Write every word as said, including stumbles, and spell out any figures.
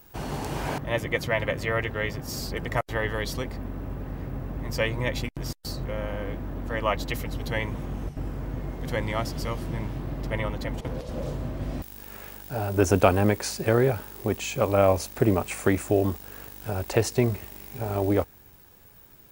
And as it gets around about zero degrees, it's, it becomes very, very slick. And so you can actually get this uh, very large difference between, between the ice itself, and depending on the temperature. Uh, there's a dynamics area which allows pretty much free-form uh, testing. Uh, we